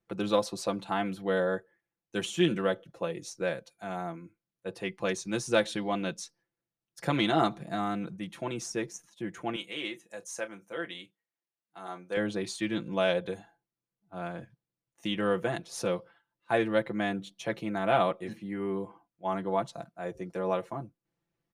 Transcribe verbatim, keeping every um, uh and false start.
but there's also some times where there's student-directed plays that um, that take place, and this is actually one that's it's coming up on the twenty-sixth through twenty-eighth at seven thirty. Um, there's a student-led uh, theater event, so highly recommend checking that out if you want to go watch that. I think they're a lot of fun.